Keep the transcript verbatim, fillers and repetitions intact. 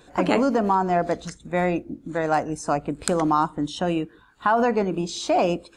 Okay. I glued them on there, but just very, very lightly so I could peel them off and show you how they're going to be shaped.